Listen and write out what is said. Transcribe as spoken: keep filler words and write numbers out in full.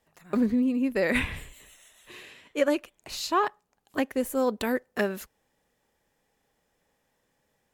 Me neither. It like shot like this little dart of